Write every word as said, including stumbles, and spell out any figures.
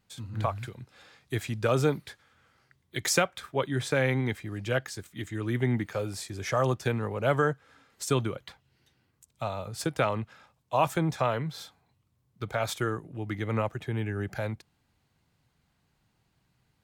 mm-hmm. talk to him. If he doesn't accept what you're saying, if he rejects, if, if you're leaving because he's a charlatan or whatever, still do it. Uh, sit down. Oftentimes, the pastor will be given an opportunity to repent.